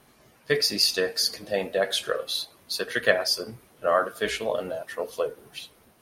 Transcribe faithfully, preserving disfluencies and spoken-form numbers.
Pixie Stix contain dextrose, citric acid, and artificial and natural flavors.